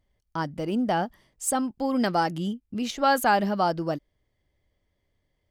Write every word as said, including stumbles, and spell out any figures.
ಆದ್ದರಿಂದ ಸಂಪೂರ್ಣವಾಗಿ ವಿಶ್ವಾಸಾರ್ಹವಾದುವಲ್ಲ.